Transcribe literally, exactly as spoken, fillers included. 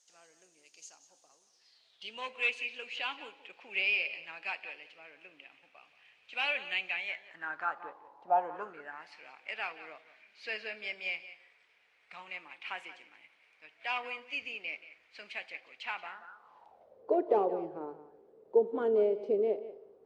ကျမတို့လုပ်နေတဲ့ကိစ္စမဟုတ်ပါဘူးဒီမိုကရေစီလှုပ်ရှားမှုတစ်ခုတည်းရဲ့အနာဂတ်အတွက်လည်းကျမတို့လုပ်နေတာမဟုတ်ပါဘူးကျမတို့နိုင်ငံရဲ့အနာဂတ်အတွက်ကျမတို့လုပ်နေတာဆိုတာအဲ့ဒါကိုတော့ဆွဲဆွဲမြဲမြဲခေါင်းထဲမှာထားစေချင်ပါတယ်တာဝန်သိသိနဲ့ဆုံးဖြတ်ချက်ကိုချပါကိုတာဝန်ဟာကိုမှန်တယ်ထင်တဲ့